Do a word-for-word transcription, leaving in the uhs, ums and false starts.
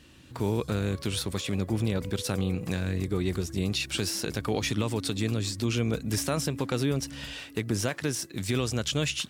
którzy są właściwie no, głównie odbiorcami jego, jego zdjęć, przez taką osiedlową codzienność z dużym dystansem, pokazując jakby zakres wieloznaczności